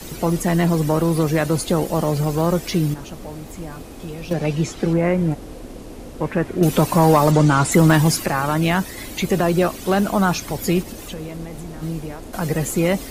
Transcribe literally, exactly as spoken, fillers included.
policajného zboru so žiadosťou o rozhovor, či naša polícia tiež registruje počet útokov alebo násilného správania, či teda ide len o náš pocit, že je medzi nami viac agresie,